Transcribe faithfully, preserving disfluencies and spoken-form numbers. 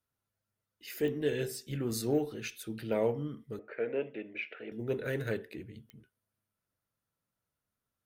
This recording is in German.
Ich finde es illusorisch zu glauben, man könne den Bestrebungen Einhalt gebieten.